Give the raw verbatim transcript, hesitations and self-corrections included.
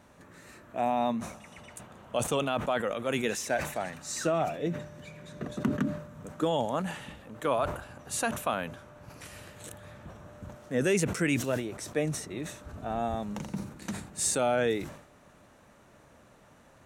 Um, I thought, no, bugger it, I've got to get a sat phone. So, I've gone and got a sat phone. Now, these are pretty bloody expensive. Um, so,